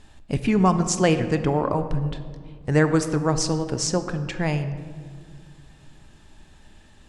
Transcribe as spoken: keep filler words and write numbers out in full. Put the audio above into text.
A few moments later the door opened, and there was the rustle of a silken train.